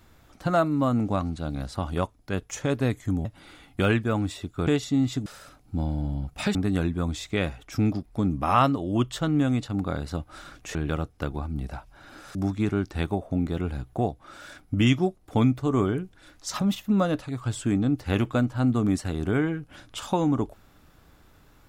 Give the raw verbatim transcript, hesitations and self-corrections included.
天安문 광장에서 역대 최대 규모 열병식을 최신식 뭐 팔십된 열병식에 중국군 만 오천 명이 참가해서 주를 열었다고 합니다. 무기를 대거 공개를 했고 미국 본토를 삼십 분 만에 타격할 수 있는 대륙간 탄도미사일을 처음으로